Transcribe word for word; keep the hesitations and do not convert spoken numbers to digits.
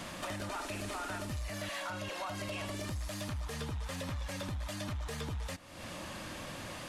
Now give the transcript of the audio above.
where the rock is gonna. I'm here once again.